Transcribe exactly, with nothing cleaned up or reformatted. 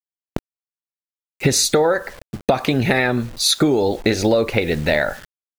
Historic Buckingham School is located there.